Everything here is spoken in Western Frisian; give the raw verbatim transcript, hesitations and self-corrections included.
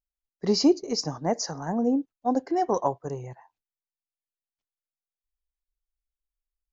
Brigitte is noch net sa lang lyn oan de knibbel operearre.